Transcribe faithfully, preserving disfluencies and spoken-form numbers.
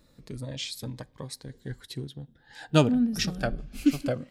Ти знаєш, це не так просто, як я хотілося б. Добре, ну, а що в тебе? Що в тебе?